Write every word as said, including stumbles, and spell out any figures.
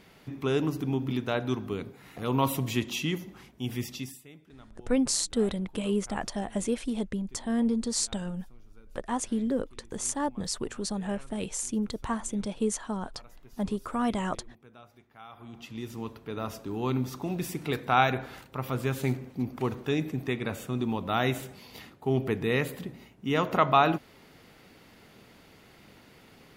Planos de mobilidade urbana. É o nosso objetivo investir sempre na. The prince stood and gazed at her as if he had been turned into stone. But as he looked, the sadness which was on her face seemed to pass into his heart, and he cried out, e utiliza um outro pedaço de ônibus com um bicicletário para fazer essa importante integração de modais com o pedestre, e é o trabalho